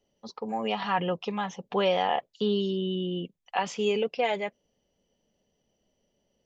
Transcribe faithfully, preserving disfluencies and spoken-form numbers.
Es como viajar lo que más se pueda y así de lo que haya